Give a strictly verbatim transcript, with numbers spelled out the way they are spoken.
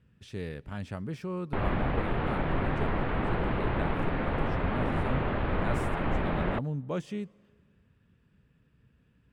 پنجشنبه شد و ما با این برنامه جوان‌دوز دیگه در خدمت شما عزیزان هستیم. شنوندمون باشید.